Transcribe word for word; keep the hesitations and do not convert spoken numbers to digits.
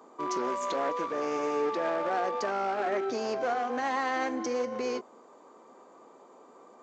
'Tis Darth Vader, a dark evil man did be